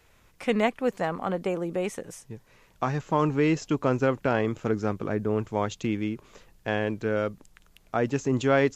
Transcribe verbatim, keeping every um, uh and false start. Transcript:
connect with them on a daily basis. Yeah. I have found ways to conserve time. For example, I don't watch T V, and uh, I just enjoy